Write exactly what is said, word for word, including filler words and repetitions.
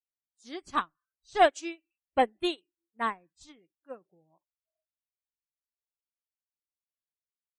职场、社区、本地乃至各国。